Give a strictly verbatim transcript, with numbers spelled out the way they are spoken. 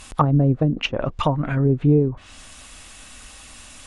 I may venture upon a review.